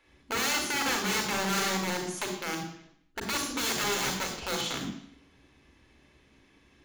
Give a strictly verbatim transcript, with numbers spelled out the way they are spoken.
There are some that may be lower than sixty, but this will be a high expectation.